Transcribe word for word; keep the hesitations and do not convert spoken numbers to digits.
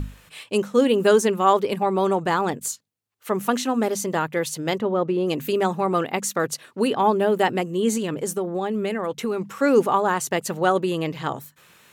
including those involved in hormonal balance. From functional medicine doctors to mental well-being and female hormone experts, we all know that magnesium is the one mineral to improve all aspects of well-being and health.